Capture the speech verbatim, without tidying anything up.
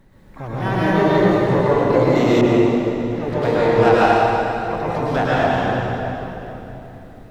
ก่อนหน้านี้เราจะไปทำแบบ